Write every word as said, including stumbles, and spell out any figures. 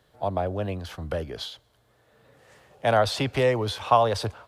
on my winnings from Vegas. And our C P A was Holly. I said,